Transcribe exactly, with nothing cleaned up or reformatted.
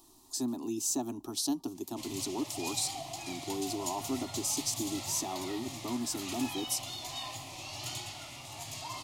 Approximately seven percent of the company's workforce. Employees were offered up to sixty weeks salary, bonus, and benefits.